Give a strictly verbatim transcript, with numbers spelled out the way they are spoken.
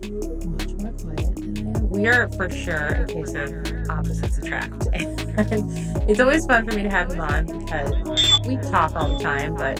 much more quiet than I am. We are for sure a case of opposites attract. It's always fun for me to have him on because we talk all the time, but